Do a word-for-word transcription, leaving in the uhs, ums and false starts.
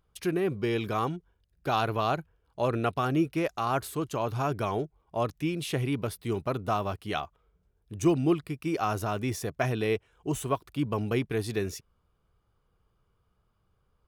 trust نے بیلگام، کاروار اور نپانی کے آٹھ سو چودہ گاؤں اور تین شہری بستیوں پر دعویٰ کیا، جو ملک کی آزادی سے پہلے اس وقت کی بمبئی پریزیڈنسی